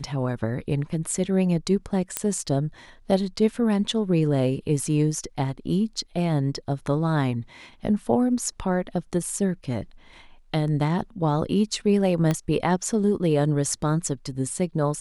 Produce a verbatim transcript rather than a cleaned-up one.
however, in considering a duplex system that a differential relay is used at each end of the line and forms part of the circuit, and that while each relay must be absolutely unresponsive to the signals